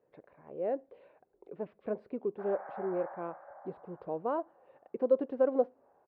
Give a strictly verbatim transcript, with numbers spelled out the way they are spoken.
czy kraje. We francuskiej kulturze szermierka jest kluczowa i to dotyczy zarówno